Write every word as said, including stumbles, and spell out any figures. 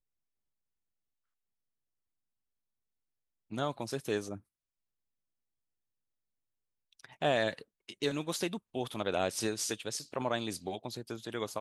Não, com certeza. É, eu não gostei do Porto, na verdade. Se, se eu tivesse para morar em Lisboa, com certeza eu teria gostado